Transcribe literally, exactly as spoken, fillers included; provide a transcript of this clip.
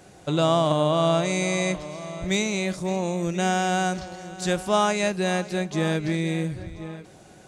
لاي ميخونا شفايدتك بيه